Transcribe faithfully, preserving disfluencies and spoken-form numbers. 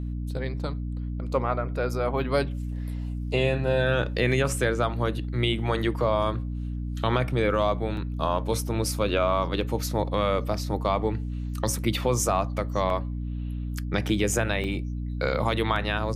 Szerintem. Nem tudom, Ádám, te ezzel hogy vagy? Én, én így azt érzem, hogy míg mondjuk a, a Mac Miller album, a Posthumous vagy a, vagy a Pop Smoke, uh, Pop Smoke album, azok így hozzáadtak a, neki így a zenei uh, hagyományához,